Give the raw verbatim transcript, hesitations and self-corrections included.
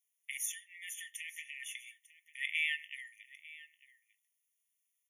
a certain Mister Takahashi, and